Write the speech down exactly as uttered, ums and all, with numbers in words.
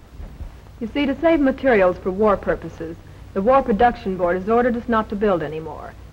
You see, to save materials for war purposes, the War Production Board has ordered us not to build anymore.